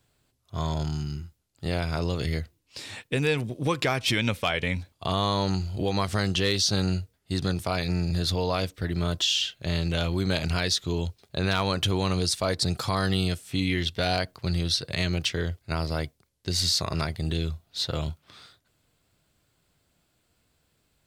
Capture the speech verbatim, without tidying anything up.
Um, yeah, I love it here. And then what got you into fighting? Um, well, my friend Jason, he's been fighting his whole life pretty much, and uh, we met in high school. And then I went to one of his fights in Kearney a few years back when he was an amateur, and I was like, this is something I can do. So